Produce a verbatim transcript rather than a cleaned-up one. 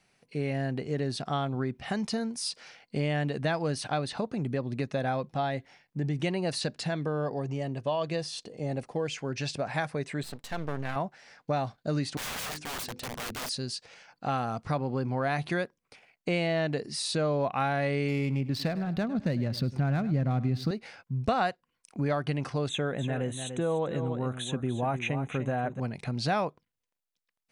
and it is on repentance. And that was, I was hoping to be able to get that out by the beginning of September or the end of August. And of course, we're just about halfway through September now. Well, at least through September, this is uh, probably more accurate. And so I need to say I'm not done with that yet. So it's not out yet, obviously, but we are getting closer, and that is still in the works. So be watching for that when it comes out.